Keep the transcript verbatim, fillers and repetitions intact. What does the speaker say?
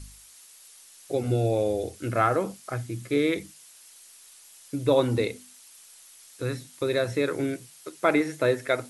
como raro, así que ¿dónde? Entonces podría ser un París está descartado.